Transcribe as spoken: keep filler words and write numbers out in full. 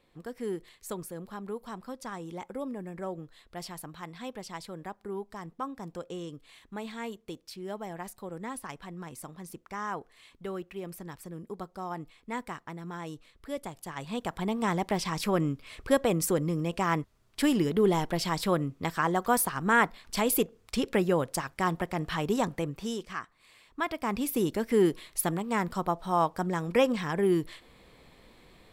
ก็คือส่งเสริมความรู้ความเข้าใจและร่วมรณรงค์ประชาสัมพันธ์ให้ประชาชนรับรู้การป้องกันตัวเองไม่ให้ติดเชื้อไวรัสโคโรนาสายพันธุ์ใหม่สองพันสิบเก้าโดยเตรียมสนับสนุนอุปกรณ์หน้ากากอนามัยเพื่อแจกจ่ายให้กับพนักงานและประชาชนเพื่อเป็นส่วนหนึ่งในการช่วยเหลือดูแลประชาชนนะคะแล้วก็สามารถใช้สิทธิประโยชน์จากการประกันภัยได้อย่างเต็มที่ค่ะมาตรการที่สี่ก็คือสำนักงานคปภ.กำลังเร่งหารือ